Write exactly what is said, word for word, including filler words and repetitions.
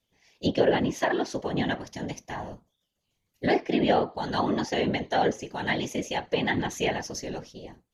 y que organizarlo suponía una cuestión de Estado. Lo escribió cuando aún no se había inventado el psicoanálisis y apenas nacía la sociología.